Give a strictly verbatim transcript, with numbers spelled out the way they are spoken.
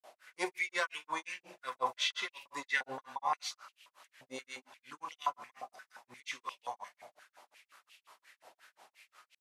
if we are doing the worship of the Janmamas, the lunar month which you were born,